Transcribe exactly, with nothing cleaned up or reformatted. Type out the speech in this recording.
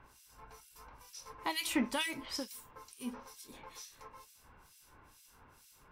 An extra don't.